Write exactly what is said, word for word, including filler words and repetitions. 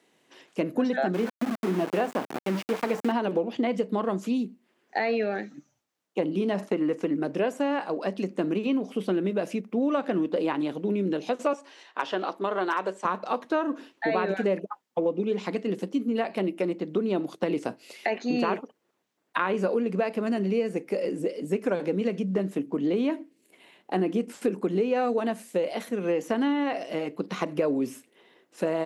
كان كل التمرين في المدرسه، ما كانش في حاجه اسمها انا بروح نادي اتمرن فيه. ايوه كان لينا في في المدرسه اوقات للتمرين، وخصوصا لما يبقى فيه بطوله كانوا يعني ياخدوني من الحصص عشان اتمرن عدد ساعات اكتر، وبعد أيوة. كده يرجعوا يعوضوا لي الحاجات اللي فاتتني. لا كانت كانت الدنيا مختلفه. اكيد. انت عارفه عايزه اقول لك بقى كمان انا ليا ذك... ذكرى جميله جدا في الكليه. انا جيت في الكليه وانا في اخر سنه كنت هتجوز، ف